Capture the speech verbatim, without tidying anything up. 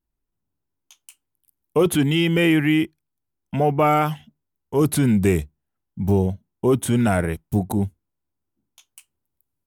Otu n'ime iri mụbaa otu nde bụ otu narị puku.